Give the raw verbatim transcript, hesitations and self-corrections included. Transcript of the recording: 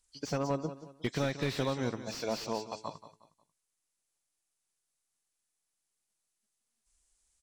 Hiç tanımadım. Yakın arkadaş olamıyorum mesela solda falan.